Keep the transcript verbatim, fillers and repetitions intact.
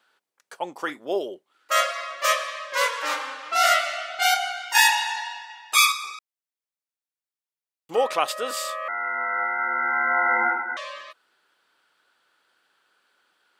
concrete wall. More clusters.